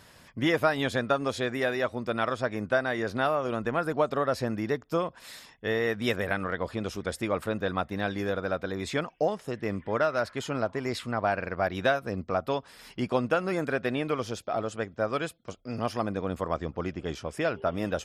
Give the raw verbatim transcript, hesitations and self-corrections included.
Diez años sentándose día a día junto a Ana Rosa Quintana y es nada, durante más de cuatro horas en directo, eh, diez veranos recogiendo su testigo al frente del matinal líder de la televisión, once temporadas, que eso en la tele es una barbaridad, en plató, y contando y entreteniendo los, a los espectadores, pues no solamente con información política y social, también de